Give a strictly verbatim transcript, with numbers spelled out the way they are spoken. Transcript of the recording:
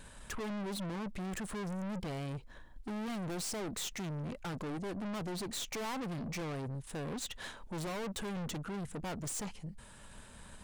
Twin was more beautiful than the day. The younger so extremely ugly that the mother's extravagant joy in the first was all turned to grief about the second.